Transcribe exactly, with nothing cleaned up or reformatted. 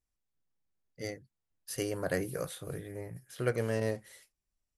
Eh, sí, maravilloso. eh, Eso es lo que me,